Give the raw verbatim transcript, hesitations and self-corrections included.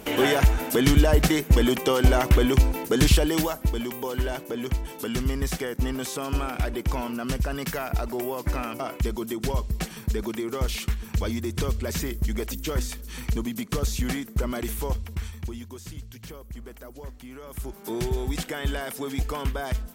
Oya, pẹ̀lú Láìdé, pẹ̀lú Tọ́lá, pẹ̀lú pẹ̀lú Ṣaléwá, pẹ̀lú Bọ́lá, pẹ̀lú pẹ̀lú miniskirt nínú summer. I dey come, na mechanical, I go walk am. Ah, they go dey walk, they go dey rush. Why you dey talk like say you get a choice? No be because you read primary four. When you go see to chop, you better walk it off. Oh, which kind life where we come by?